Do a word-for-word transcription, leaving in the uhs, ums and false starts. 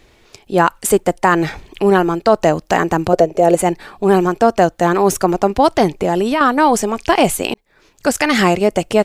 Ja sitten tämän unelman toteuttajan, tämän potentiaalisen unelman toteuttajan uskomaton potentiaali jää nousematta esiin, koska ne häiriötekijät